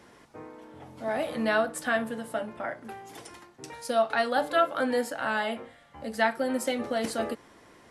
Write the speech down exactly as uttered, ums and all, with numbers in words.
Alright, and now it's time for the fun part. So I left off on this eye exactly in the same place so I could